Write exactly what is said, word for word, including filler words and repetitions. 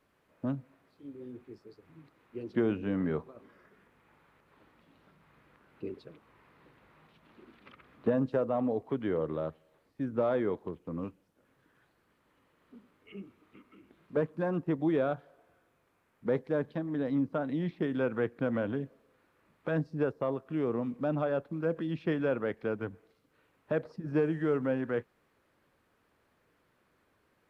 Hı? Gözlüğüm yok. Genç adam. Genç adam oku diyorlar. Siz daha iyi okursunuz. Beklenti bu ya. Beklerken bile insan iyi şeyler beklemeli. Ben size salıklıyorum. Ben hayatımda hep iyi şeyler bekledim. Hep sizleri görmeyi bekledim.